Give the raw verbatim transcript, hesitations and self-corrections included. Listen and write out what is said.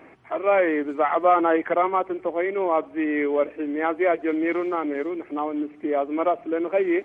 حراي بزعبا ناي كرامات انتو خينو ابزي ورحي ميازيا جميرونا نيرو نحنا ونسكي ازمرا سلنغي